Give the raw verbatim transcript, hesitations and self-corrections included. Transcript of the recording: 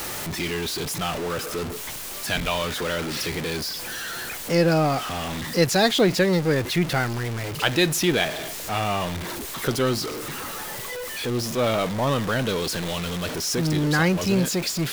in theaters. It's not worth the ten dollars, whatever the ticket is. It uh, um, it's actually technically a two-time remake. I did see that, um, because there was, it was uh, Marlon Brando was in one in like the sixties. Or nineteen sixty-four.